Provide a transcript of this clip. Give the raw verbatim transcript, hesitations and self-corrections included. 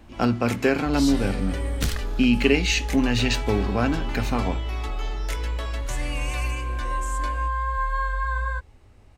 El parterre a la moderna, i hi creix una gespa urbana que fa got.